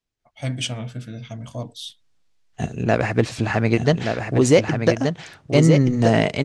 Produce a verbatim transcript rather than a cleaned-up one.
ما بحبش انا الفلفل الحامي خالص. لا بحب الفلفل الحامي جدا. لا بحب الفلفل وزائد الحامي بقى جدا. وزائد ان بقى